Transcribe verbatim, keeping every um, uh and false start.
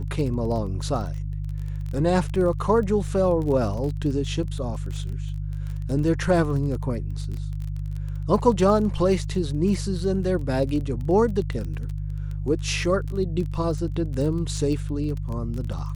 came alongside, and after a cordial farewell to the ship's officers and their traveling acquaintances, Uncle John placed his nieces and their baggage aboard the tender, which shortly deposited them safely upon the dock.